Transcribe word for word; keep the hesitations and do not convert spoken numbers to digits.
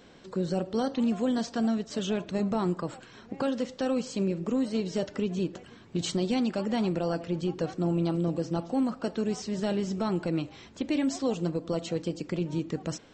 Зарплату невольно становится жертвой банков. У каждой второй семьи в Грузии взят кредит. Лично я никогда не брала кредитов, но у меня много знакомых, которые связались с банками. Теперь им сложно выплачивать эти кредиты.